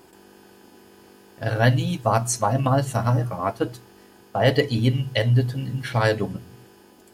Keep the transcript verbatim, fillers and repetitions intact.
Rennie war zweimal verheiratet, beide Ehen endeten in Scheidungen.